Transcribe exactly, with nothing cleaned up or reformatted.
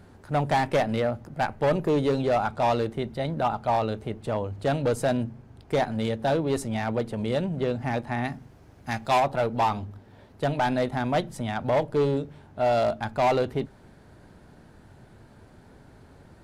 ขนมกาแกะเนี่ยประปนคือยังยออากรหรือทิศเจนดออากรหรือทิศโจลจังเบอร์เซนแกะเนี่ยเต๋อวิสัญญาวิจมีนยังหาท้าอากรตระบังจังบานในทางไม่สัญญาโบคืออากรหรือทิศ